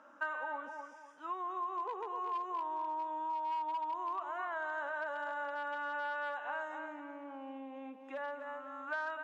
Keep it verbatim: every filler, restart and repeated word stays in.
السوء أن كذب